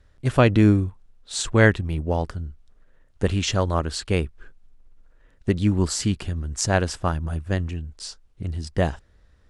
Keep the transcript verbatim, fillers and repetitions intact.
If I do, swear to me, Walton, that he shall not escape, that you will seek him and satisfy my vengeance in his death.